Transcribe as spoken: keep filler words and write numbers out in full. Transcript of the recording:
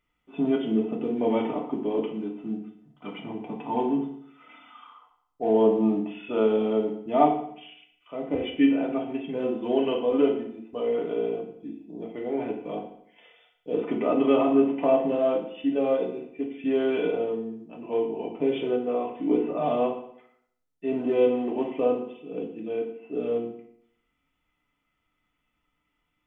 funktioniert und das hat dann immer weiter abgebaut und jetzt sind es, glaube ich, noch ein paar tausend. Und äh, ja, Frankreich spielt einfach nicht mehr so eine Rolle, wie es mal äh, wie es in der Vergangenheit war. Es gibt andere Handelspartner, China investiert viel, ähm, andere europäische Länder, auch die U S A, Indien, Russland, äh, die da jetzt äh,